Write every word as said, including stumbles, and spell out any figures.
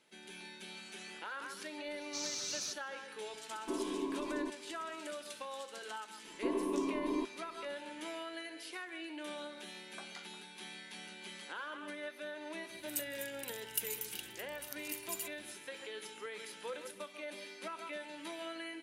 I'm singing with the psychopaths. Come and join us for the laughs. It's fucking rock and roll in Cherry Knoll. I'm raving with the lunatics. Every fucker's thick as bricks, but it's fucking rock and roll in